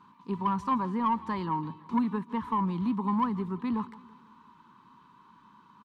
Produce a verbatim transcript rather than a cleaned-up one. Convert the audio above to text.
et pour l'instant basés en Thaïlande, où ils peuvent performer librement et développer leur